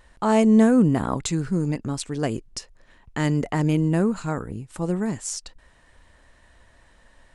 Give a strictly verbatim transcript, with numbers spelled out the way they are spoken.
I know now to whom it must relate, and am in no hurry for the rest.